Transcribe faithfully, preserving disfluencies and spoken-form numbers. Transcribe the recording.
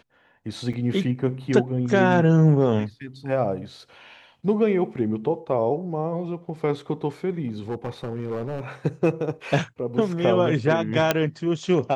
Isso significa que eu Eita ganhei caramba! seiscentos reais. Não ganhei o prêmio total, mas eu confesso que eu tô feliz. Vou passar amanhã lá na... para buscar o Meu, meu já prêmio. garantiu o churrasco.